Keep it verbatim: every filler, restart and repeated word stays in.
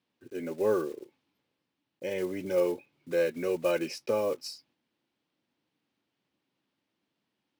in the world. And we know that nobody's thoughts